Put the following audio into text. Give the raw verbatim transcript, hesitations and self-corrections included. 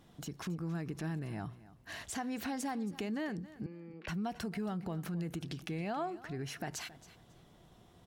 이제 궁금하기도 하네요. 삼이팔사님께는 음, 단마토 교환권 보내드릴게요. 그리고 휴가차